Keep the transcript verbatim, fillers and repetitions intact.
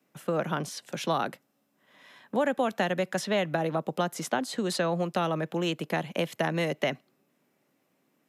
för hans förslag. Vår reporter Rebecka Svedberg var på plats i Stadshuset och hon talade med politiker efter mötet.